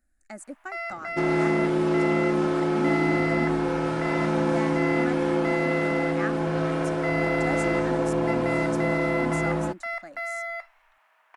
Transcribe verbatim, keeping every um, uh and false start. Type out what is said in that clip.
As if I thought that afterwards, a dozen unexplained things would put themselves into place.